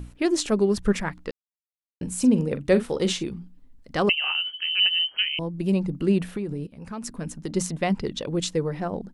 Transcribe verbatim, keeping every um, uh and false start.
Here the struggle was protracted, and seemingly a doubtful issue. The delegates beginning to bleed freely in consequence of the disadvantage at which they were held.